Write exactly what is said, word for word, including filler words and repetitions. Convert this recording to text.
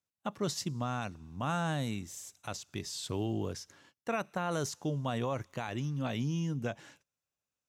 aproximar mais as pessoas, tratá-las com maior carinho ainda,